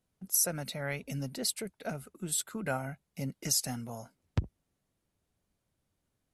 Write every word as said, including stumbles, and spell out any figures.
Cemetery in the district of Üsküdar in Istanbul.